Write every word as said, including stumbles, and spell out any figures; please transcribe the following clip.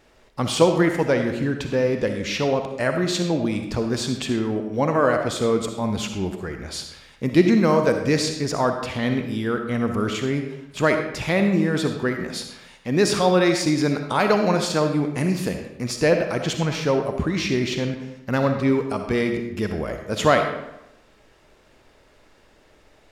I'm so grateful that you're here today, that you show up every single week to listen to one of our episodes on the School of Greatness. And did you know that this is our ten-year anniversary? That's right, ten years of greatness. And this holiday season, I don't want to sell you anything. Instead, I just want to show appreciation, and I want to do a big giveaway. That's right.